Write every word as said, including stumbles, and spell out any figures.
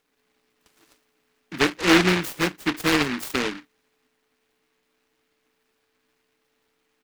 The aliens have to tell him so.